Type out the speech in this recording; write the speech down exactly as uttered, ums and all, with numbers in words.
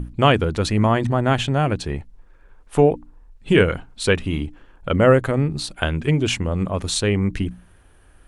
Neither does he mind my nationality. For, here, said he, Americans and Englishmen are the same people.